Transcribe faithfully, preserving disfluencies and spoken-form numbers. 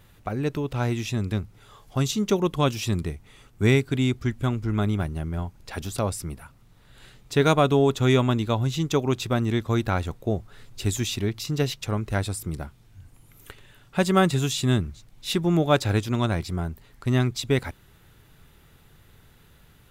빨래도 다 해주시는 등 헌신적으로 도와주시는데 왜 그리 불평불만이 많냐며 자주 싸웠습니다. 제가 봐도 저희 어머니가 헌신적으로 집안일을 거의 다 하셨고 재수씨를 친자식처럼 대하셨습니다. 하지만 재수씨는 시부모가 잘해주는 건 알지만 그냥 집에 가